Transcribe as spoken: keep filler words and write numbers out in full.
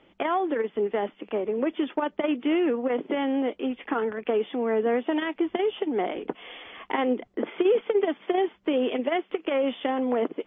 elders investigating, which is what they do within each congregation where there's an accusation made. And cease and desist the investigation with